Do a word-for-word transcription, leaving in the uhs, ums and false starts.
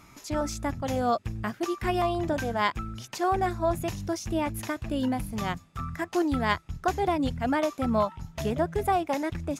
土をしたこれをアフリカやインドでは貴重な宝石として扱っていますが、過去にはコブラに噛まれても解毒剤がなくて